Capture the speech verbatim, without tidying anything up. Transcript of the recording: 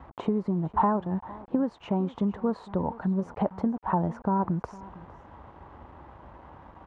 Choosing the powder, he was changed into a stork and was kept in the palace gardens.